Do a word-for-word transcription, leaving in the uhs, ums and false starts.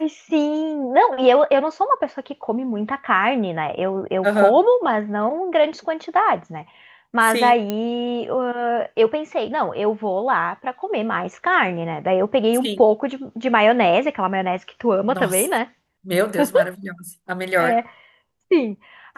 Sim, não, e eu, eu não sou uma pessoa que come muita carne, né? Eu, eu Aham. como, mas não em grandes quantidades, né? Mas Sim, aí uh, eu pensei, não, eu vou lá pra comer mais carne, né? Daí eu peguei um sim. pouco de, de maionese, aquela maionese que tu ama também, Nossa, né? meu Deus, maravilhosa. A melhor. É, sim.